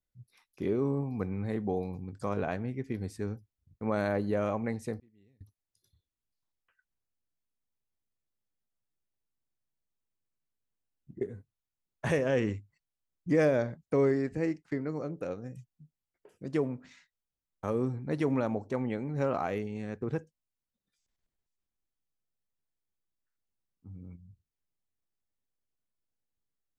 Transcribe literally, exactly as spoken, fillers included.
Kiểu mình hay buồn mình coi lại mấy cái phim hồi xưa. Nhưng mà giờ ông đang xem phim gì? Ê ê, yeah, tôi thấy phim đó cũng ấn tượng ấy. Nói chung, ừ, nói chung là một trong những thể loại ờ, tôi thích. Ừ.